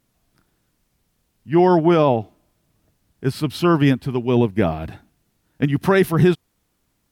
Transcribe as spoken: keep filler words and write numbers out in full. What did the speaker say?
your will is subservient to the will of God. And you pray for His